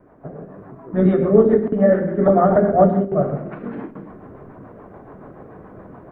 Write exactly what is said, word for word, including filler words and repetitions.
मेरी अप्रोच इतनी है कि मैं वहां तक पहुंच नहीं पाता।